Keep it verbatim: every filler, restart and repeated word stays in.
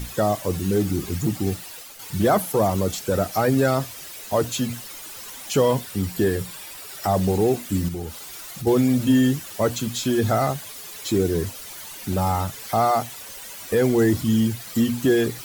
ka Odumegwu Ojukwu. Biafra nọchitere anya ọchịchọ nke agbụrụ Igbo bụ ndị ọchịchị ha chere na ha enweghị ike